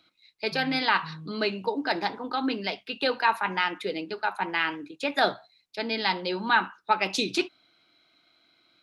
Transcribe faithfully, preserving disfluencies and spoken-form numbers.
Thế cho nên là mình cũng cẩn thận, không có mình lại cái kêu ca phàn nàn, chuyển thành kêu ca phàn nàn thì chết dở. Cho nên là nếu mà hoặc là chỉ trích